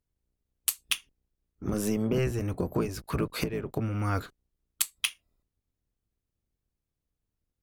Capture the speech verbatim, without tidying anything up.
Muzimbeezi nikwo kwezi kurikuhereruka omu mwaka.